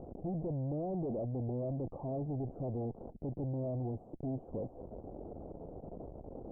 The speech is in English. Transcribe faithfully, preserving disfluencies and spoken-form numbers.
He demanded of the man the cause of the trouble, but the man was speechless.